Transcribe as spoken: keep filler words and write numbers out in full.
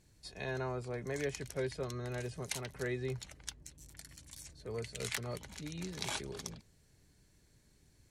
and I was like, maybe I should post something, and then I just went kind of crazy. So let's open up these and see what we